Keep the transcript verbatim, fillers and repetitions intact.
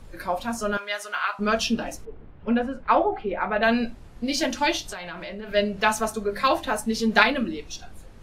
gekauft hast, sondern mehr so eine Art Merchandise-Produkt. Und das ist auch okay, aber dann nicht enttäuscht sein am Ende, wenn das, was du gekauft hast, nicht in deinem Leben stattfindet.